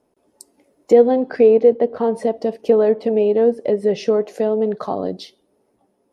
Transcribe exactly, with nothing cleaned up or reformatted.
Dillon created the concept of Killer Tomatoes as a short film in college.